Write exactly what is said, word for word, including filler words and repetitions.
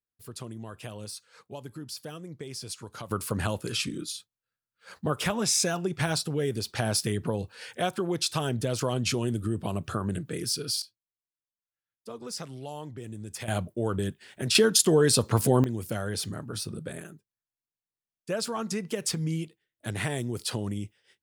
for Tony Markellis, while the group's founding bassist recovered from health issues. Markellis sadly passed away this past April, after which time Desron joined the group on a permanent basis. Douglas had long been in the Tab orbit and shared stories of performing with various members of the band. Desron did get to meet and hang with Tony,